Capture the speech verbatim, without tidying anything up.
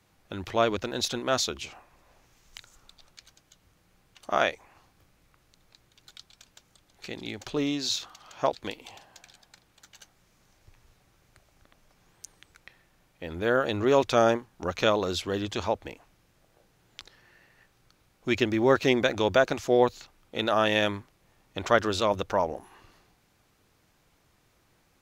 and reply with an instant message. Hi. Can you please help me? And there, in real time, Raquel is ready to help me. We can be working, go back and forth in I M and try to resolve the problem.